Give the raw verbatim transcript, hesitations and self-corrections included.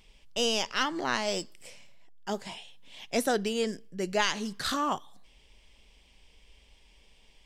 And I'm like, okay. And so then the guy, he called.